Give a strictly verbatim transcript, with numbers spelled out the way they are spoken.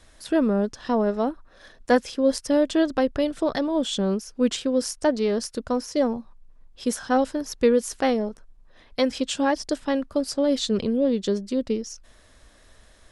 It was rumored, however, that he was tortured by painful emotions which he was studious to conceal. His health and spirits failed, and he tried to find consolation in religious duties.